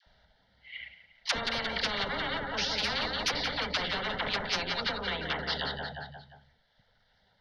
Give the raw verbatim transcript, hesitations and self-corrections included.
Mentre la bona equació és propagada per la caiguda d'una imatge.